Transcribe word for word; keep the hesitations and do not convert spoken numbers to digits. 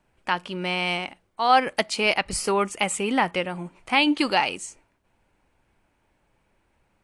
ताकि मैं और अच्छे एपिसोड्स ऐसे ही लाते रहूं। Thank you guys.